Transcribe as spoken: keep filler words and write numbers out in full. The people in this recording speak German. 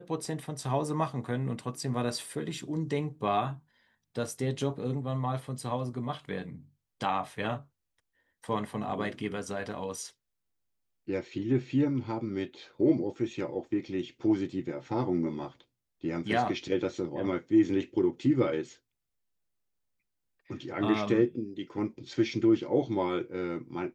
Prozent von zu Hause machen können und trotzdem war das völlig undenkbar, dass der Job irgendwann mal von zu Hause gemacht werden darf, ja, von, von Arbeitgeberseite aus. Ja, viele Firmen haben mit Homeoffice ja auch wirklich positive Erfahrungen gemacht. Die haben Ja, festgestellt, dass das auf ja. einmal wesentlich produktiver ist. Und die Ähm, Angestellten, die konnten zwischendurch auch mal, äh, mal